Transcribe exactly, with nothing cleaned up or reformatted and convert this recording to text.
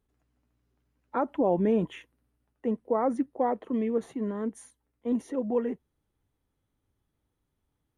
Atualmente, tem quase quatro mil assinantes em seu boletim.